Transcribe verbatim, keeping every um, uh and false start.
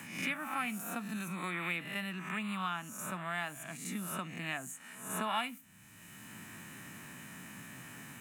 if you ever find something doesn't go your way, but then it'll bring you on somewhere else or to something else. So I